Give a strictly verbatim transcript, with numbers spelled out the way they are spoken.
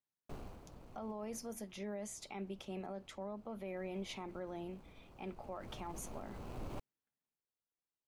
Aloys was a jurist and became Electoral Bavarian chamberlain and court councillor.